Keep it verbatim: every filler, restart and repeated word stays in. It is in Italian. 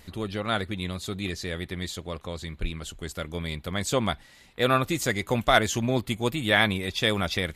il tuo giornale, quindi non so dire se avete messo qualcosa in prima su questo argomento, ma insomma è una notizia che compare su molti quotidiani e c'è una certa